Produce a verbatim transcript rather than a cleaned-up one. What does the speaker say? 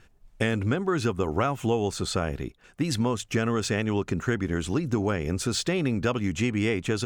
And members of the Ralph Lowell Society, these most generous annual contributors lead the way in sustaining W G B H as